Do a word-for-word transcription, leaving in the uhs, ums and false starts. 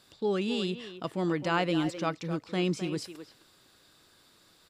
employee, a former diving instructor who claims he was